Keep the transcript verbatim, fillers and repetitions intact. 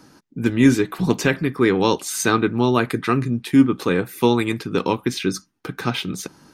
The music, while technically a waltz, sounded more like a drunken tuba player falling into the orchestra's percussion sound.